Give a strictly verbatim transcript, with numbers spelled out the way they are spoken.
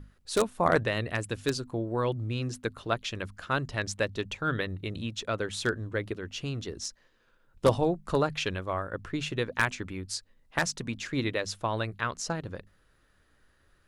So far then as the physical world means the collection of contents that determine in each other certain regular changes, the whole collection of our appreciative attributes has to be treated as falling outside of it.